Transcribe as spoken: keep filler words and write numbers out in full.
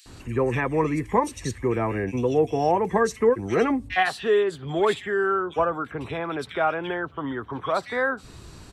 If you don't have one of these pumps, just go down in the local auto parts store and rent them. Acids, moisture, whatever contaminants got in there from your compressed air,